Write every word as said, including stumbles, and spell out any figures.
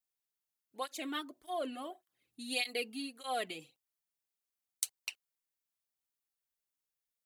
boche mag polo, yiende gi gode.